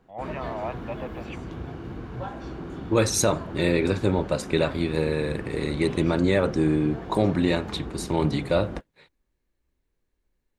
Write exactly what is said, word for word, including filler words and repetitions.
On revient à l'adaptation. Ouais, c'est ça, euh, exactement, parce qu'elle arrive, euh, et il y a des manières de combler un petit peu son handicap.